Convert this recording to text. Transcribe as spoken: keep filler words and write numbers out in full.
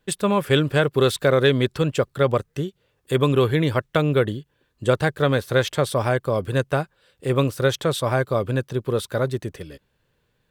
ତମ ଫିଲ୍ମଫେୟାର ପୁରସ୍କାରରେ ମିଥୁନ ଚକ୍ରବର୍ତ୍ତୀ ଏବଂ ରୋହିଣୀ ହଟ୍ଟଙ୍ଗଡି ଯଥାକ୍ରମେ ଶ୍ରେଷ୍ଠ ସହାୟକ ଅଭିନେତା ଏବଂ ଶ୍ରେଷ୍ଠ ସହାୟକ ଅଭିନେତ୍ରୀ ପୁରସ୍କାର ଜିତିଥିଲେ।